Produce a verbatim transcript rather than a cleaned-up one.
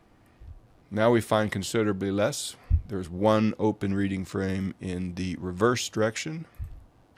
Now we find considerably less. There's one open reading frame in the reverse direction.